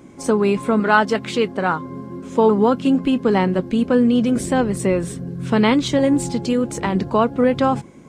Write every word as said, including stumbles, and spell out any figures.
away from Rajakshetra. For working people and the people needing services, financial institutes and corporate offices.